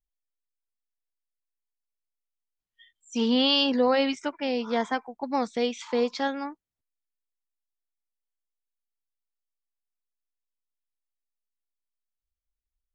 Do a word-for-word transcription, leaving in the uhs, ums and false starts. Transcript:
Sí, luego he visto que ya sacó como seis fechas, ¿no?